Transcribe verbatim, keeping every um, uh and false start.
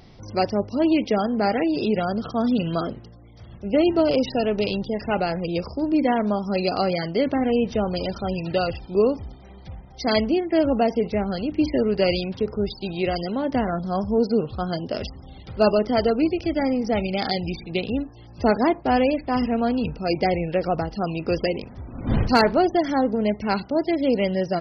و تا پای جان برای ایران خواهیم ماند. وی با اشاره به اینکه خبرهای خوبی در ماه‌های آینده برای جامعه خواهیم داشت گفت: چندین رقابت جهانی پیش رو داریم که کشتیگیران ما در آنها حضور خواهند داشت و با تدابیری که در این زمینه اندیشیده ایم فقط برای قهرمانی پای در این رقابت‌ها می‌گذاریم. پرواز هر گونه پهپاد غیر نظامی